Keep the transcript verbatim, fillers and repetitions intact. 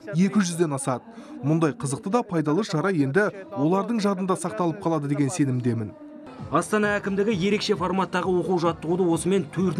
екі жүзден асады. Мұндай қызықты да пайдалы шара енді олардың жадында сақталып қалады деген сенімдемін. Астана әкімдігі ерекше форматтағы оқу жаттығуды осымен төртінші